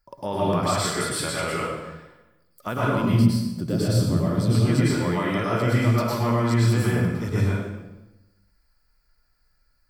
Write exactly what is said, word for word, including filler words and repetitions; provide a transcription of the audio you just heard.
all the bash scripts, et cetera. I don't, I don't need the desktop somewhere. I'm going to use it for you. I've even got that tomorrow. I'll use it in.